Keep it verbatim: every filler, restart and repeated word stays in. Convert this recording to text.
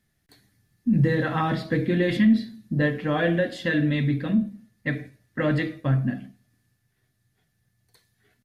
There are speculations that Royal Dutch Shell may become a project partner.